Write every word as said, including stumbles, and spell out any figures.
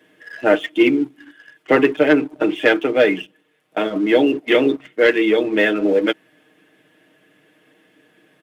uh, scheme for to try and incentivise um, young, young, fairly young men and women